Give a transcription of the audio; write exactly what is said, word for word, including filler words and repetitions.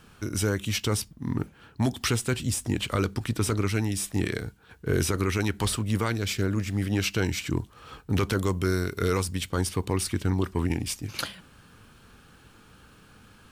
za jakiś czas mógł przestać istnieć, ale póki to zagrożenie istnieje, zagrożenie posługiwania się ludźmi w nieszczęściu do tego, by rozbić państwo polskie, ten mur powinien istnieć.